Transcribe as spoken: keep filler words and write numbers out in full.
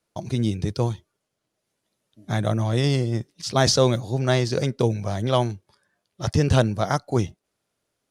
Họ khi nhìn thấy tôi. Ai đó nói slide show ngày hôm nay giữa anh Tùng và anh Long là thiên thần và ác quỷ.